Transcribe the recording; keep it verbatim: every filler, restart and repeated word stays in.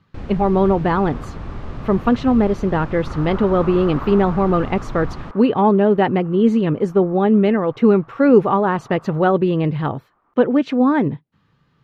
in hormonal balance. From functional medicine doctors to mental well-being and female hormone experts, we all know that magnesium is the one mineral to improve all aspects of well-being and health. But which one?